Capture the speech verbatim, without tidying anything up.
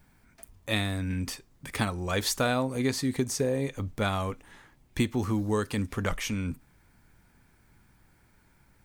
and the kind of lifestyle, I guess you could say, about people who work in production